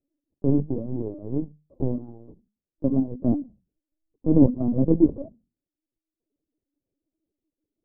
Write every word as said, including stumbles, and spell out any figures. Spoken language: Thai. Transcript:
เป็นเสียงเหลืองโอ้ยกำลังจะกระโดดมาแล้วก็หยุด